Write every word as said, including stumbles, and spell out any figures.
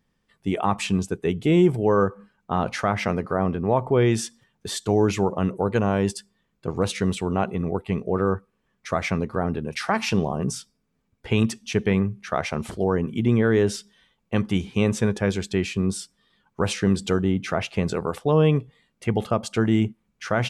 The options that they gave were uh, trash on the ground and walkways. The stores were unorganized. The restrooms were not in working order. Trash on the ground in attraction lines. Paint chipping, trash on floor in eating areas. Empty hand sanitizer stations. Restrooms dirty, trash cans overflowing. Tabletops dirty, trash